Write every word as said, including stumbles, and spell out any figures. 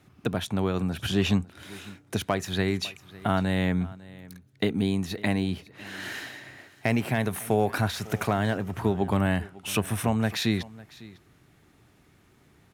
the best in the world in this position, despite his age, and um, it means any any kind of forecasted decline that Liverpool were going to suffer from next season